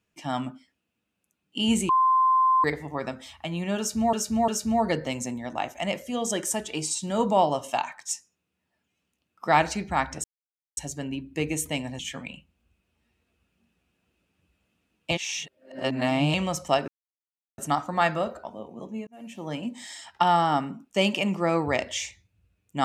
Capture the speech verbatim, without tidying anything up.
come easy. Grateful for them. And you notice more, just more, just more good things in your life. And it feels like such a snowball effect. Gratitude practice has been the biggest thing that has for me. A nameless plug. It's not for my book, although it will be eventually. Um, Think and Grow Rich.